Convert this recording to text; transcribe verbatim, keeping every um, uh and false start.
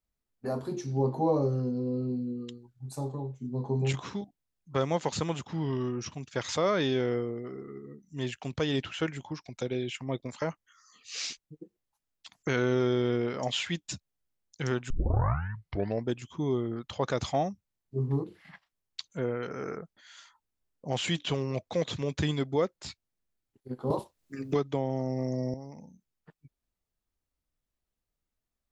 Et après, tu vois quoi euh, au bout de cinq ans? Tu te vois Du comment? coup, bah moi forcément du coup euh, je compte faire ça et euh, mais je compte pas y aller tout seul du coup je compte aller sûrement avec mon frère. Euh, ensuite euh, du coup, pendant bah, du coup euh, trois quatre ans. Mhm. Euh, ensuite on compte monter une boîte, D'accord. une boîte dans